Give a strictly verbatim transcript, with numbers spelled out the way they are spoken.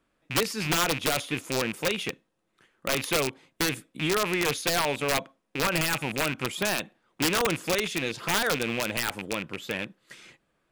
this is not adjusted for inflation, right? So if year-over-year sales are up one half of one percent, we know inflation is higher than one half of one percent.